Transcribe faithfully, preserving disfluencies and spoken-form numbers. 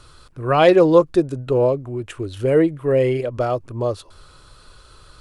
The rider looked at the dog, which was very gray about the muzzle.